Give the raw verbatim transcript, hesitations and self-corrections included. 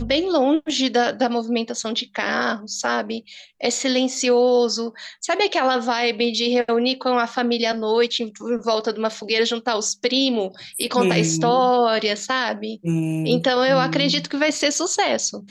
bem longe da, da movimentação de carro, sabe? É silencioso. Sabe aquela vibe de reunir com a família à noite, em, em volta de uma fogueira, juntar os primos e contar Sim, história, sabe? sim, Então eu sim. acredito que vai ser sucesso.